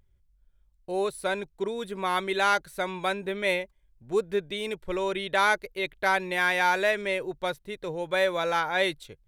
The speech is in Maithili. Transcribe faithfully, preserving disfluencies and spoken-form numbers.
ओ सनक्रूज मामिलाक सम्बन्धमे बुधदिन फ्लोरिडाक एकटा न्यायालयमे उपस्थित होबयवला अछि।